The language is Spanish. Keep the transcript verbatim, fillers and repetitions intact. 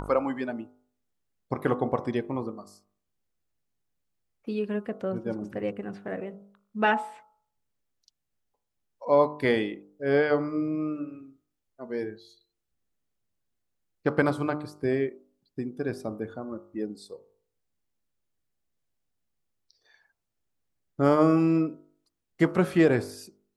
fuera muy bien a mí, porque lo compartiría con los demás. Sí, yo creo que a todos nos gustaría que nos fuera bien. Vas. Ok. Eh, um, a ver. Que apenas una que esté, esté interesante, déjame pienso. Um, ¿Qué prefieres?